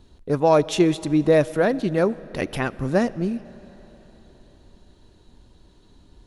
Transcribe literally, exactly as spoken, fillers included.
If I choose to be their friend, you know, they can't prevent me.